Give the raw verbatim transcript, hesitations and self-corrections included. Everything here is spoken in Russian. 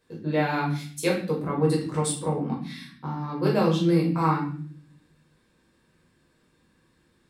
для тех, кто проводит кросс-промо. А, Вы должны, а,